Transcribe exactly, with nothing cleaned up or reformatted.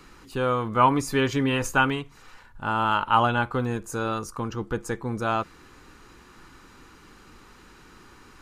veľmi sviežými miestami, ale nakoniec skončil päť sekúnd za